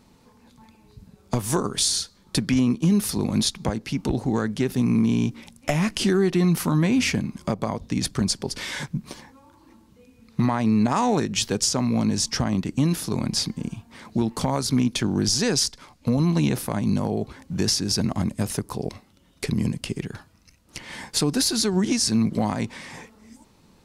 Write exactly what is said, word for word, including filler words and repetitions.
averse to being influenced by people who are giving me accurate information about these principles. My knowledge that someone is trying to influence me will cause me to resist only if I know this is an unethical communicator. So this is a reason why